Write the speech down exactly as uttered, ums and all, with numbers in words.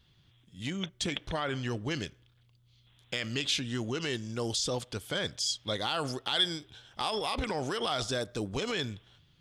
You take pride in your women and make sure your women know self-defense. Like I, I didn't, I, I didn't realize that the women